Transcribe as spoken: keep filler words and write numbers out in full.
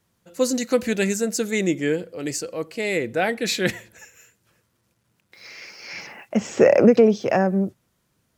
wo sind die Computer? Hier sind zu wenige. Und ich so, okay, danke schön. Es ist wirklich, ähm,